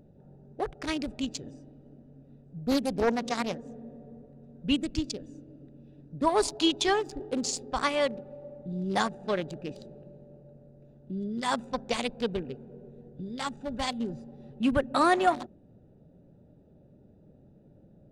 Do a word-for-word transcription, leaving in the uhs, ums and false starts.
What kind of teachers? Be the Dronacharyas, be the teachers. Those teachers who inspired love for education, love for character building, love for values. You will earn your